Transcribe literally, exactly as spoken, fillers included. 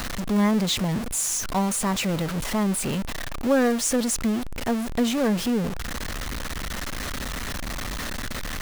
blandishments, all saturated with fancy, were, so to speak, of azure hue.